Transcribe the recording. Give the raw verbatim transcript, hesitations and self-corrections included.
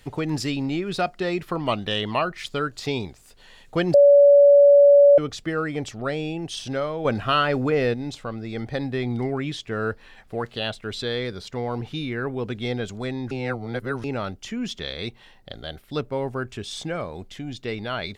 Quincy News Update for Monday, March thirteenth. Quincy to experience rain, snow, and high winds from the impending nor'easter. Forecasters say the storm here will begin as wind on Tuesday and then flip over to snow Tuesday night.